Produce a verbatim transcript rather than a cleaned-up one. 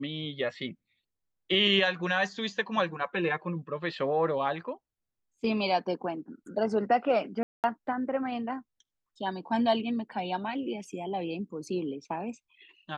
mí y así. ¿Y alguna vez tuviste como alguna pelea con un profesor o algo? Sí, mira, te cuento. Resulta que yo era tan tremenda que a mí cuando alguien me caía mal le hacía la vida imposible, ¿sabes?